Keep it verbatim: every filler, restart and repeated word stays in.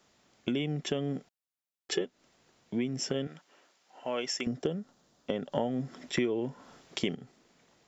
Lim Cherng Yih, Vincent Hoisington and Ong Tjoe Kim.